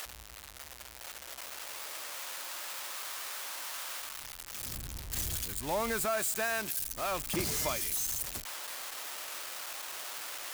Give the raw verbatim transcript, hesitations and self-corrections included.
As long as I stand, I'll keep fighting.